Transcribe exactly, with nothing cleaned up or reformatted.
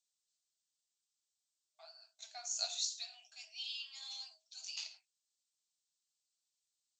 Olha, por acaso acho que depende um bocadinho do dia.